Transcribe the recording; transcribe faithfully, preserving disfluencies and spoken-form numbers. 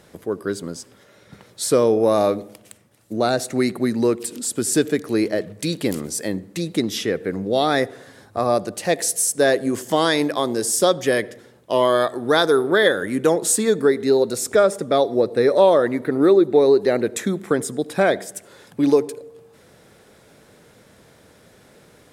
before Christmas. So uh, last week we looked specifically at deacons and deaconship and why uh, the texts that you find on this subject are rather rare. You don't see a great deal discussed about what they are, and you can really boil it down to two principal texts. We looked